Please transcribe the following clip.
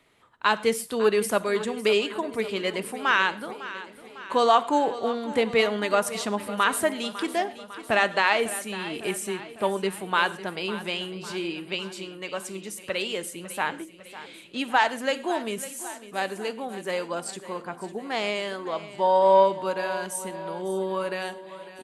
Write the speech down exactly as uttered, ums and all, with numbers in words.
a textura e o sabor de um bacon, porque ele é defumado. Coloco um tempero, um negócio que chama fumaça líquida, para dar esse, esse tom defumado também. Vende, vende em negocinho de spray, assim, sabe? E vários legumes, vários legumes. Aí eu gosto de colocar cogumelo, abóbora, cenoura.